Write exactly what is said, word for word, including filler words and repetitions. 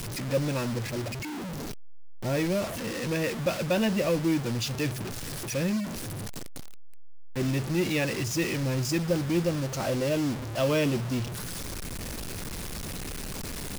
تتجمل عند الحلاق. ايوه ما هي بلدي او بيضه مش هتفرق، فاهم؟ الاتنين يعني ازاي ما هي الزبده البيضه المقع اللي هي القوالب دي